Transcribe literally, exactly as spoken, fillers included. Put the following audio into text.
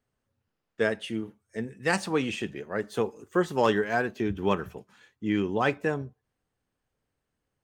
that you, and that's the way you should be, right? So first of all, your attitude's wonderful. You like them.